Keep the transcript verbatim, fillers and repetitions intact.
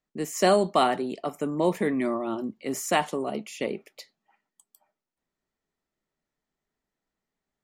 The cell body of the motor neuron is satellite-shaped.